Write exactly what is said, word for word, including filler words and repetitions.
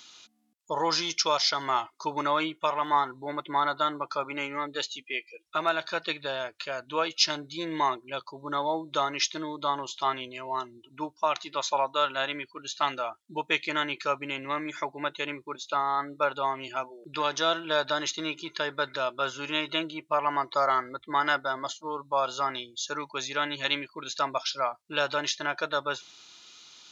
ڕۆژی چوارشەممە کۆبوونەوەی پەرلەمان بۆ متمانەدان بە کابینەی نوێم دەستی پێکرد. ئەمە لە کاتێکدایە کە دوای چەندین مانگ لە کۆبوونەوە و دانیشتن و دانوستانی نێوان دوو پارتی دەسەڵاتدار لە هەرێمی کوردستاندا بۆ پێکهێنانی کابینەی نوێمی حکوومەت هەرێمی کوردستان بەردەوامی هەبوو. دوجار لە دانیشتنێکی تایبەتدا بە زورینەی دەنگی پارلەمانتاران متمانە بە مەسرور بارزانی سەرۆک وەزیرانی هەرێمی کوردستان بەخشرا. لە دانیشتنەکەدا بەس